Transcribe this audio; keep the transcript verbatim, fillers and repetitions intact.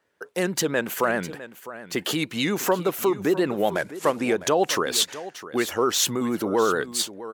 intimate friend, intimate friend to keep you from the forbidden woman, from the adulteress, with her smooth words.